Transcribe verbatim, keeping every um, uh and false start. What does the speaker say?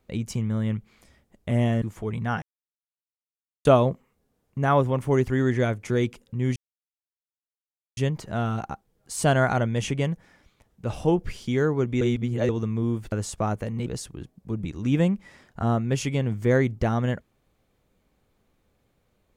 eighteen million and two forty-nine. So now with one forty-three, we draft Drake Nugent, uh, center out of Michigan. The hope here would be be able to move to the spot that Davis was would be leaving. Um, Michigan, very dominant